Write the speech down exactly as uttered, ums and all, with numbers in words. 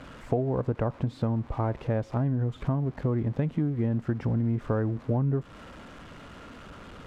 four of the Darkness Zone podcast. I am your host, Comic Book Cody, and thank you again for joining me for a wonderful